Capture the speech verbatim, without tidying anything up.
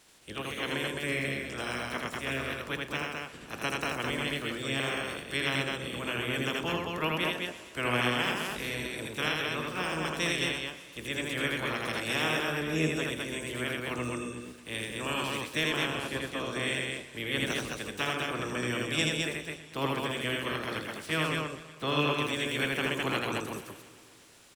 Y lógicamente la capacidad de respuesta a tantas familias que hoy día esperan una vivienda propia, pero además eh, entrar en otras materias que tienen que ver con la calidad de la vivienda, que tienen que ver con eh, nuevos sistemas, ¿no es cierto?, de viviendas sustentables, con el medio ambiente, todo lo que tiene que ver con la calefacción, todo lo que tiene que ver también con la construcción.